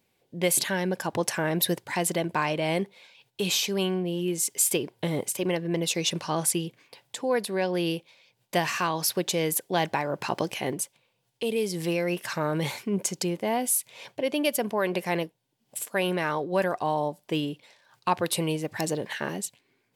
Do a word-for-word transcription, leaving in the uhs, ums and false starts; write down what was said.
this time a couple times with President Biden issuing these state, uh, statement of administration policy towards really the House, which is led by Republicans. It is very common to do this, but I think it's important to kind of frame out what are all the opportunities the president has.